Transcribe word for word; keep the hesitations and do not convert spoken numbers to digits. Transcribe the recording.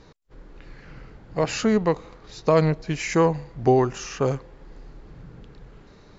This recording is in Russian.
ошибок станет еще больше